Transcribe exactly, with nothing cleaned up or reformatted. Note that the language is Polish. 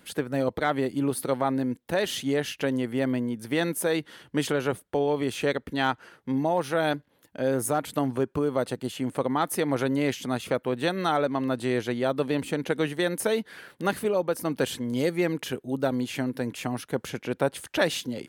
W sztywnej oprawie ilustrowanym też jeszcze nie wiemy nic więcej. Myślę, że w połowie sierpnia może zaczną wypływać jakieś informacje, może nie jeszcze na światło dzienne, ale mam nadzieję, że ja dowiem się czegoś więcej. Na chwilę obecną też nie wiem, czy uda mi się tę książkę przeczytać wcześniej.